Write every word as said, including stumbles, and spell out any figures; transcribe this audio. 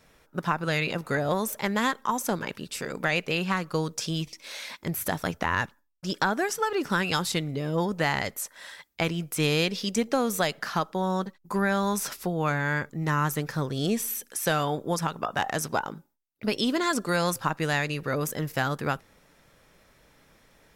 the popularity of grills. And that also might be true, right? They had gold teeth and stuff like that. The other celebrity client y'all should know that Eddie did, he did those like coupled grills for Nas and Khalees. So we'll talk about that as well. But even as grills' popularity rose and fell throughout